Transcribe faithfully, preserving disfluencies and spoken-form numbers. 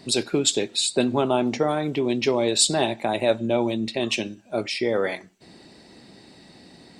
acoustics, then when I'm trying to enjoy a snack I have no intention of sharing.